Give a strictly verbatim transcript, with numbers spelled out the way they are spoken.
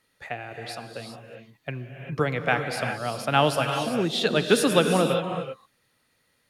pad or something and bring it back to somewhere else. And I was like, "Holy shit, like, this is, like, one of the